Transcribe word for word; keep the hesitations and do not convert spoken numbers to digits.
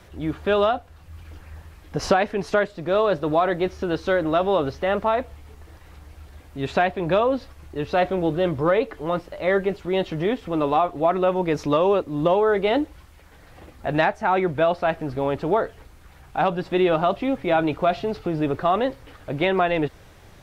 You fill up, the siphon starts to go as the water gets to the certain level of the standpipe. Your siphon goes, your siphon will then break once the air gets reintroduced, when the water level gets low, lower again. And that's how your bell siphon is going to work. I hope this video helps you. If you have any questions, please leave a comment. Again, my name is